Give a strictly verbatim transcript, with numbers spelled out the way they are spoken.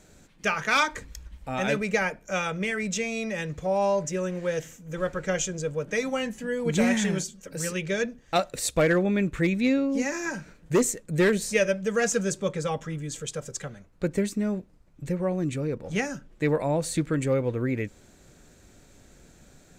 Doc Ock. Uh, and then we got uh, Mary Jane and Paul dealing with the repercussions of what they went through, which yeah. actually was really good. Uh, Spider-Woman preview? Yeah. This, there's... Yeah, the, the rest of this book is all previews for stuff that's coming. But there's no... They were all enjoyable. Yeah. They were all super enjoyable to read. It.